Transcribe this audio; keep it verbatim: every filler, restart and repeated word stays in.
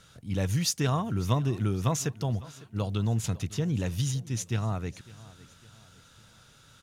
Il a vu ce terrain le vingt, le vingt septembre lors de Nantes-Saint-Étienne. Il a visité ce terrain avec